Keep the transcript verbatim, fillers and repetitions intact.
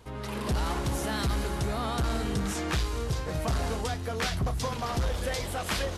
If I can recollect before my hood days, I sit